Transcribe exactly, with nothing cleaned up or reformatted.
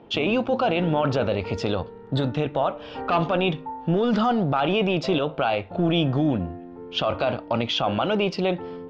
সেই উপকারের মর্যাদা রেখেছিল। যুদ্ধের পর কোম্পানির মূলধন বাড়িয়ে দিয়েছিল প্রায় কুড়ি গুণ। সরকার অনেক সম্মানও দিয়েছিলেন